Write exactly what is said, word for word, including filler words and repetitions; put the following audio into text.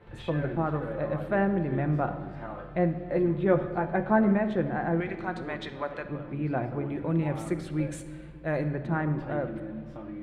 from the part of a, a family member. And, and yo, I, I can't imagine, I, I really can't imagine what that would be like when you only have six weeks uh, in the time uh,